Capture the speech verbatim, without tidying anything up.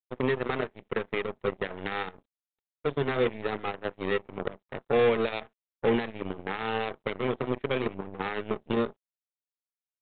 Los fines de semana sí prefiero pues ya una, pues una bebida más así de como Coca-Cola o una limonada. Pero me gusta mucho la limonada, no, no,